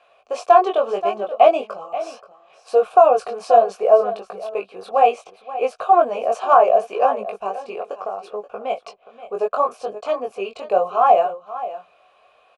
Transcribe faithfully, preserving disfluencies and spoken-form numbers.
The standard of living of any class, so far as concerns the element of conspicuous waste, is commonly as high as the earning capacity of the class will permit, with a constant tendency to go higher.